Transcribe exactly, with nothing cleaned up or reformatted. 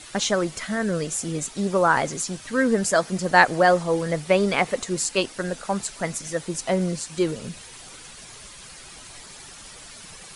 I shall eternally see his evil eyes as he threw himself into that well-hole in a vain effort to escape from the consequences of his own misdoing.